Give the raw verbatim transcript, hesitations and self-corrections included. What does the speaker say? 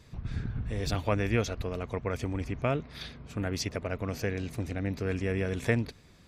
Eh, San Juan de Dios a toda la corporación municipal. Es una visita para conocer el funcionamiento del día a día del centro.